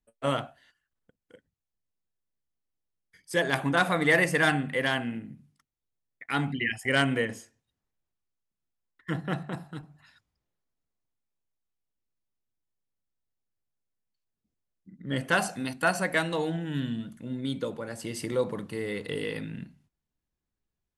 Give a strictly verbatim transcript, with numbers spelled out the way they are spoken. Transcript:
Nada. O sea, las juntadas familiares eran, eran amplias, grandes. Me estás, me estás sacando un, un mito, por así decirlo, porque eh,